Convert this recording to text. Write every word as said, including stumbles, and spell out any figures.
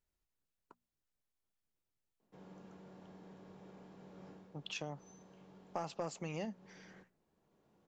अच्छा, पास पास में ही है।